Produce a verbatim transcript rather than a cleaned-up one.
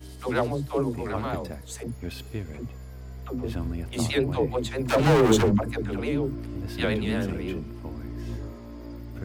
logramos todo lo programado. Y ciento ochenta módulos en el Parque del Río y Avenida del Río.